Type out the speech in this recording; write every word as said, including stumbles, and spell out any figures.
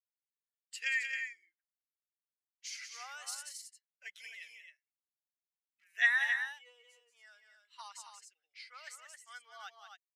two, trust again. That is impossible. Trust is unlocked.